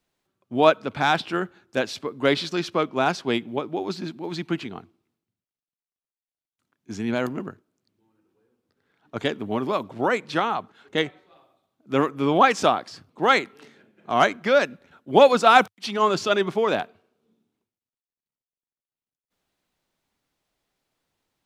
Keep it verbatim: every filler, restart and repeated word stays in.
what the pastor that sp- graciously spoke last week, what, what was his, what was he preaching on? Does anybody remember? Okay, the one as well. Great job. Okay, the, the, the White Sox. Great. All right, good. What was I preaching on the Sunday before that?